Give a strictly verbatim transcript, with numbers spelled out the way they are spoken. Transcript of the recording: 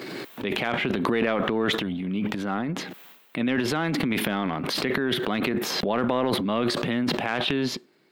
They capture the great outdoors through unique designs, and their designs can be found on stickers, blankets, water bottles, mugs, pins, patches,